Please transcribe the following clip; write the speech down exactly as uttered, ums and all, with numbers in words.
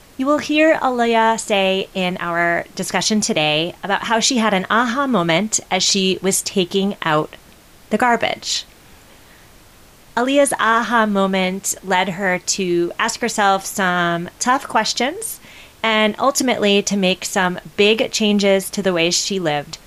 You will hear Aliyah say in our discussion today about how she had an aha moment as she was taking out the garbage. Aliyah's aha moment led her to ask herself some tough questions and ultimately to make some big changes to the way she lived